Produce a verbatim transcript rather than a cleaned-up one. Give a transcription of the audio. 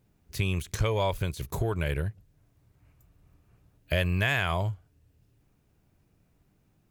team's co-offensive coordinator. And now